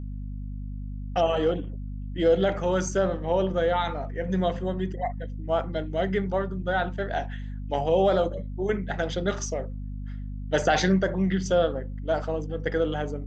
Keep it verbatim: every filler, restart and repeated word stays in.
اه يقول يقول لك هو السبب، هو اللي ضيعنا يا ابني. ما في مية واحد، ما المهاجم برضه مضيع الفرقه. ما هو لو جاب جون احنا مش هنخسر، بس عشان انت جون جه بسببك، لا خلاص بقى انت كده اللي هزمت.